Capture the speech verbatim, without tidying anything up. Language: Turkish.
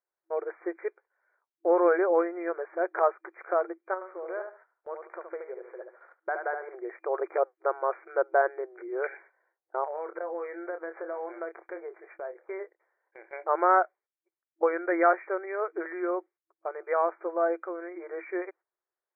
orada seçip o rolü oynuyor mesela. Kaskı çıkardıktan sonra Morty kafayı yiyor mesela. Ben benim diyor. İşte oradaki adam aslında benim diyor. Ya orada oyunda mesela on dakika geçmiş belki. Hı hı. Ama oyunda yaşlanıyor, ölüyor. Hani bir hastalığa yakalanıyor, iyileşiyor.